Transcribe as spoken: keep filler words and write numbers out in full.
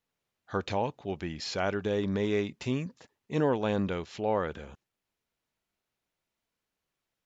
Her talk will be Saturday, May eighteenth in Orlando, Florida.